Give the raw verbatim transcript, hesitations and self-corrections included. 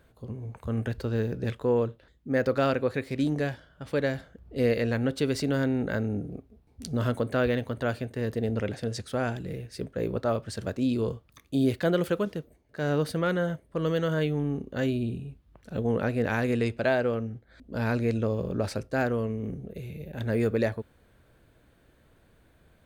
con, con restos de, de alcohol. Me ha tocado recoger jeringas afuera. Eh, en las noches vecinos han, han, nos han contado que han encontrado gente teniendo relaciones sexuales, siempre hay botado preservativos. Y escándalos frecuentes. Cada dos semanas por lo menos hay un... hay algún, alguien, a alguien le dispararon, a alguien lo, lo asaltaron, eh, han habido peleas con...